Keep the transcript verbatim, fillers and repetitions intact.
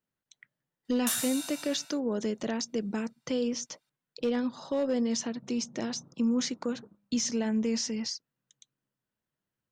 La gente que estuvo detrás de Bad Taste eran jóvenes artistas y músicos islandeses.